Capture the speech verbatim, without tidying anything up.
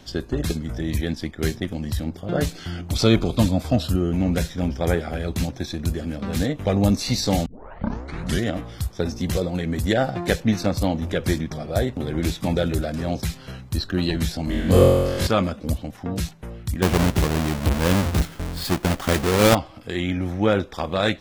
C'était comité hygiène, sécurité, conditions de travail. Vous savez pourtant qu'en France, le nombre d'accidents de travail a augmenté ces deux dernières années, pas loin de six cents. Oui, hein, ça se dit pas dans les médias, quatre mille cinq cents handicapés du travail. Vous avez vu le scandale de l'amiante, puisqu'il y a eu cent mille morts. Ça, Macron s'en fout. Il a jamais travaillé lui-même. C'est un trader et il voit le travail